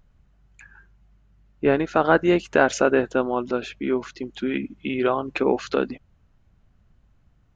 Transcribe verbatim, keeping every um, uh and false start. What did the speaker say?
یعنی فقط یک درصد احتمال داشت بیفتیم توی ایران که افتادیم.